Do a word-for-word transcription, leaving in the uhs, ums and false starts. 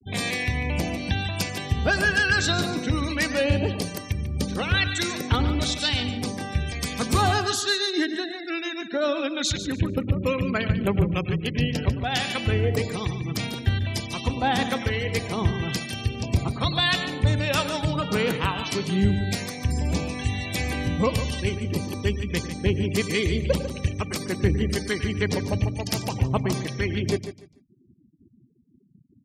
Listen to me, baby. Try to understand. I'd rather see you take a little girl than to see you with a little man. Now, when a baby come back, baby, come. I'll come back, baby, come. I'll come back, baby, I wanna play house with you. Oh, baby, baby, baby, baby, baby, baby, baby, baby, baby, baby, baby.